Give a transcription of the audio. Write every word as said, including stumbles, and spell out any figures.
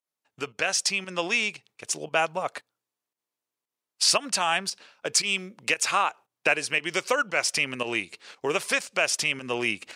the best team in the league gets a little bad luck. Sometimes a team gets hot that is maybe the third best team in the league or the fifth best team in the league,